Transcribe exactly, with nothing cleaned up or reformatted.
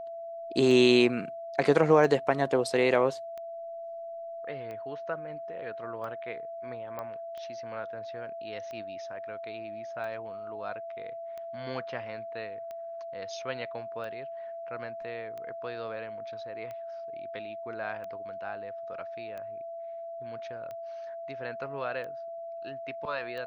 ¿Y a qué otros lugares de España te gustaría ir a vos? Eh, justamente hay otro lugar que me llama muchísimo la atención y es Ibiza. Creo que Ibiza es un lugar que mucha gente eh, sueña con poder ir. Realmente he podido ver en muchas series y películas, documentales, fotografías y, y muchos diferentes lugares el tipo de vida